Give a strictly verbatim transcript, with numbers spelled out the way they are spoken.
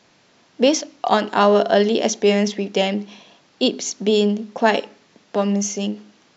based on our early experience with them it's been quite promising